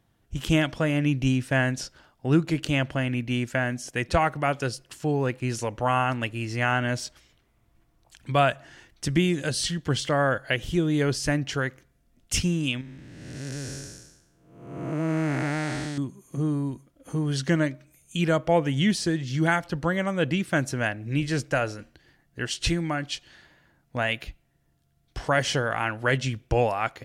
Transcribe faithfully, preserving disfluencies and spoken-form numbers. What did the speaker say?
He can't play any defense. Luka can't play any defense. They talk about this fool like he's LeBron, like he's Giannis. But to be a superstar, a heliocentric team who, who who's going to eat up all the usage, you have to bring it on the defensive end. And he just doesn't. There's too much like pressure on Reggie Bullock